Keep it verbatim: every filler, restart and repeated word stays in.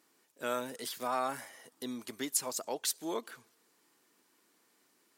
Äh, ich war im Gebetshaus Augsburg